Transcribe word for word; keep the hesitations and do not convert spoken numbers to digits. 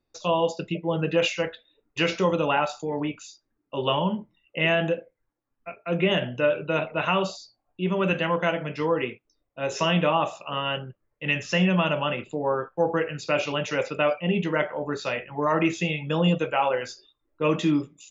calls to people in the district just over the last four weeks alone. And again, the, the, the House, even with a Democratic majority, uh, signed off on an insane amount of money for corporate and special interests without any direct oversight. And we're already seeing millions of dollars go to